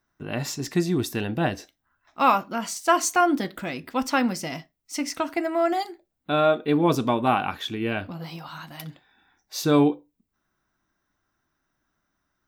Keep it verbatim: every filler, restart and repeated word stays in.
this. It's because you were still in bed. Oh, that's that's standard, Craig. What time was it? Six o'clock in the morning? Uh, it was about that, actually, yeah. Well, there you are then. So,